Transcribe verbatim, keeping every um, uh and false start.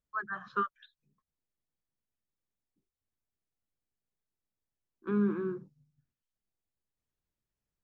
هو ده شاطر. امم